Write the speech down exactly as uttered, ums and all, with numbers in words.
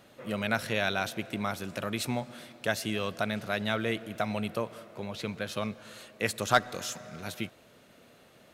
y homenaje a las víctimas del terrorismo, que ha sido tan entrañable y tan bonito como siempre son estos actos. Las